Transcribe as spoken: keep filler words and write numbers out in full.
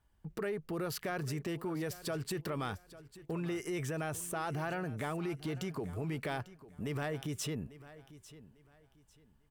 थुप्रै पुरस्कार जितेको यस चलचित्रमा उनले एकजना साधारण गाउँले केटीको भूमिका निभाएकी छिन्।